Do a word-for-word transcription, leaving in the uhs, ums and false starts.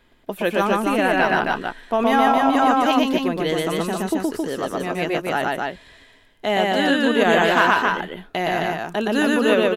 och försöka lansera den andra. Om jag, jag, jag, jag, jag tänker på en grej som känns positiv, som jag vet är du borde göra det här. Eller du borde